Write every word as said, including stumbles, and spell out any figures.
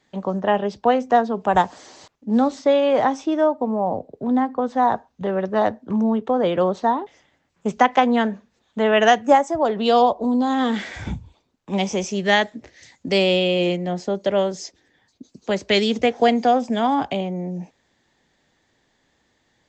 encontrar respuestas o para, no sé, ha sido como una cosa de verdad muy poderosa. Está cañón, de verdad ya se volvió una necesidad de nosotros, pues pedirte cuentos, ¿no? En